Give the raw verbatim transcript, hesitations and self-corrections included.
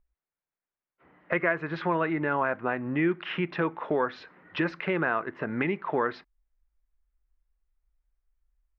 Hey guys, I just want to let you know I have my new keto course just came out. It's a mini course.